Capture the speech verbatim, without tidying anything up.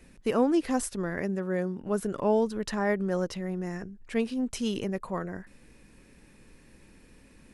The only customer in the room was an old, retired military man, drinking tea in a corner.